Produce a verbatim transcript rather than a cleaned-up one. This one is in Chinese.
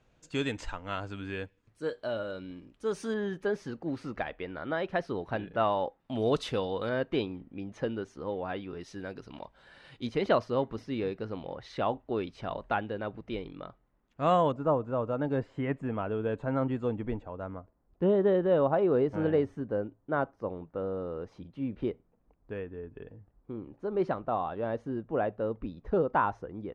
有点长啊，是不是？这嗯，这是真实故事改编的。那一开始我看到魔球那电影名称的时候，我还以为是那个什么，以前小时候不是有一个什么小鬼乔丹的那部电影吗？哦，我知道，我知道，我知道那个鞋子嘛，对不对？穿上去之后你就变乔丹嘛。对对对，我还以为是类似的那种的喜剧片。对对对，嗯，真没想到啊，原来是布莱德比特大神演。